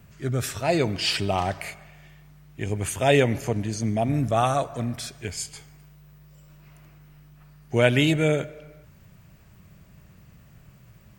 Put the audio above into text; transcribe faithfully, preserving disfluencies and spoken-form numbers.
Ihr Befreiungsschlag, ihre Befreiung von diesem Mann war und ist. Wo er lebe,